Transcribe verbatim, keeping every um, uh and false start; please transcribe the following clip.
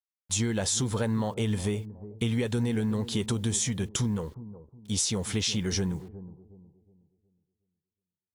Dieu l'a souverainement élevé et lui a donné le nom qui est au-dessus de tout nom. Ici on fléchit le genou.